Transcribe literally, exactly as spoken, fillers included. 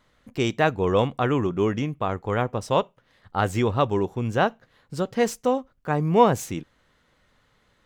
কেইটা গৰম আৰু ৰ'দৰ দিন পাৰ কৰাৰ পাছত আজি অহা বৰষুণজাক যথেষ্ট কাম্য আছিল